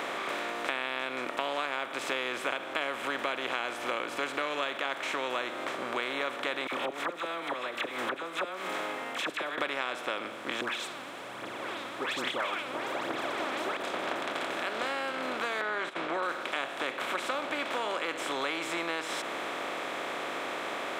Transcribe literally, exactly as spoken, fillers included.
And all I have to say is that everybody has those. There's no like actual like way of getting over them or like getting rid of them. Just everybody has them. You just go. And then there's work ethic. For some people, it's laziness.